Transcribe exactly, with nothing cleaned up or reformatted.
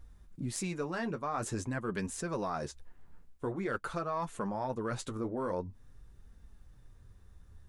You see, the land of Oz has never been civilized, for we are cut off from all the rest of the world.